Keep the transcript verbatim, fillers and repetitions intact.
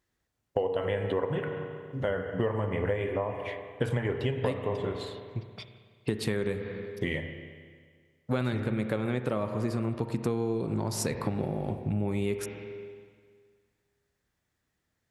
O también dormir. Eh, duermo en mi break, lunch. Es medio tiempo, Ay, entonces qué chévere. sí. Bueno, en ca- mi cambio de mi trabajo sí son un poquito, no sé, como muy